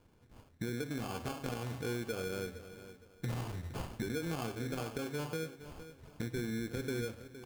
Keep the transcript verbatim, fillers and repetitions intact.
Đừng bất ngờ sắp cho tư trời ơi. Đừng bất ngờ chúng ta cho các thứ thứ thứ thứ